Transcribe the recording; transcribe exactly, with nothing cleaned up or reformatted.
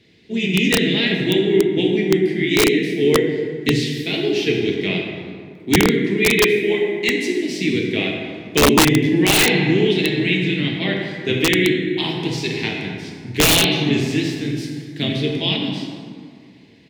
What we need in life, what, we're, what we were created for, is fellowship with God. We were created for intimacy with God. But when pride rules and reigns in our heart, the very opposite happens. God's resistance comes upon us.